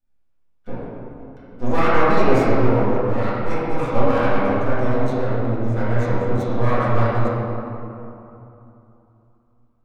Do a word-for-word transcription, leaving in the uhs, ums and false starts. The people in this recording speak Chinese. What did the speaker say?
不过按照那个时候，并不好买的，在电视上你反正首付超过二十万那种。